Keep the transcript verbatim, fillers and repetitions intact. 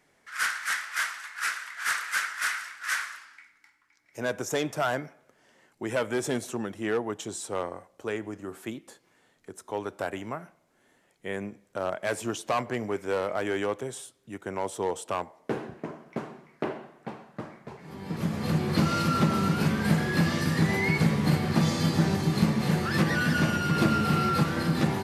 And at the same time, we have this instrument here, which is uh, played with your feet. It's called a tarima. And uh, as you're stomping with the ayoyotes, you can also stomp.